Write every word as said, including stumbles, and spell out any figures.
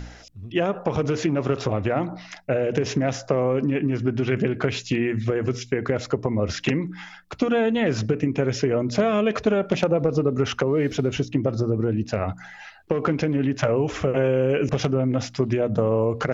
Ja pochodzę z Inowrocławia. To jest miasto nie, niezbyt dużej wielkości w województwie kujawsko-pomorskim, które nie jest zbyt interesujące, ale które posiada bardzo dobre szkoły i przede wszystkim bardzo dobre licea. Po ukończeniu liceów poszedłem na studia do Krakowa.